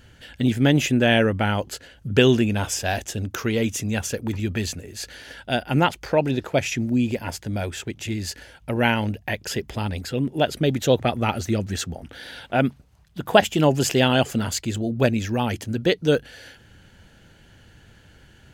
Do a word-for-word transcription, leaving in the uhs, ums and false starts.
And you've mentioned there about building an asset and creating the asset with your business. Uh, and that's probably the question we get asked the most, which is around exit planning. So let's maybe talk about that as the obvious one. Um, the question obviously I often ask is, well, when is right? And the bit that